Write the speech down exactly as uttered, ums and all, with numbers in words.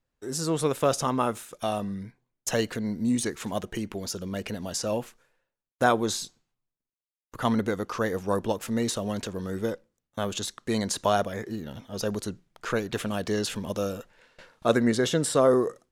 This is also the first time I've um, taken music from other people instead of making it myself. That was becoming a bit of a creative roadblock for me, so I wanted to remove it. I was just being inspired by, you know, I was able to create different ideas from other other musicians. So